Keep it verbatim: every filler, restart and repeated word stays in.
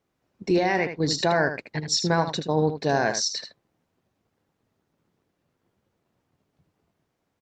The attic was dark and smelt of old dust.